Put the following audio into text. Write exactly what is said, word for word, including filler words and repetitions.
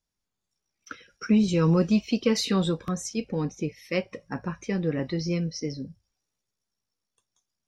Plusieurs modifications au principe ont été faites à partir de la deuxième saison.